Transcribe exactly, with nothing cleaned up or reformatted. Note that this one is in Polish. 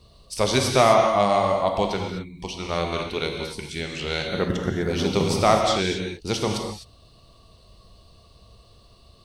stażysta, a, a potem poszedłem na emeryturę, bo stwierdziłem, że, że to wystarczy. Zresztą